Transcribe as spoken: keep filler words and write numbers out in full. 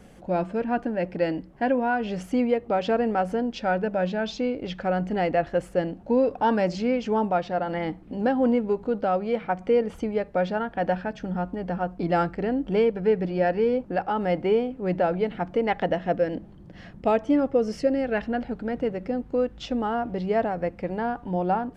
کوافۆر هاتن vekirîn. Herwiha ji sî û yek bajarên mezin çardeh bajar jî ji karantînayê derxistin ku Amed jî ji wan bajaran e. Me hûnî bû ku dawiyê hefteyê li sî û yek bajaran qedexe çûn hatine dihat îlankirin lê bi vê biryarî li Amedê wê dawiyên hefteyê neqedexe bin. Partiyên opozîsyonê rexnel hikûmetê dikin ku çima biryara vekirina molan